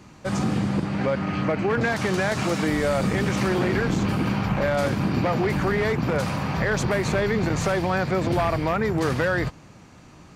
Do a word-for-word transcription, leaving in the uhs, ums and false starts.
But, but we're neck and neck with the uh, industry leaders. Uh, but we create the airspace savings and save landfills a lot of money. We're very